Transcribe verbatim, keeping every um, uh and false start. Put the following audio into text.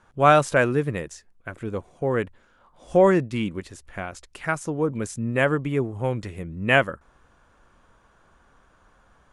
Whilst I live in it, after the horrid, horrid deed which has passed, Castlewood must never be a home to him, never.